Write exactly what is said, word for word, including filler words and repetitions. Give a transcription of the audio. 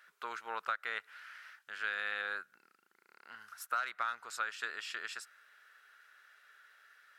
To už bolo také, že starý pánko sa ešte, ešte, ešte